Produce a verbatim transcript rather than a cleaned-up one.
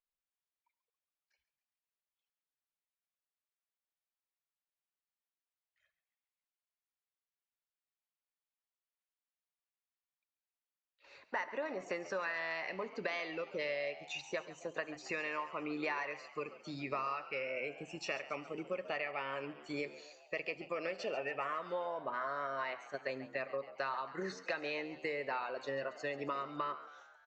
Beh, però nel senso è, è molto bello che, che ci sia questa tradizione, no, familiare, sportiva, che, che si cerca un po' di portare avanti, perché tipo noi ce l'avevamo, ma è stata interrotta bruscamente dalla generazione di mamma,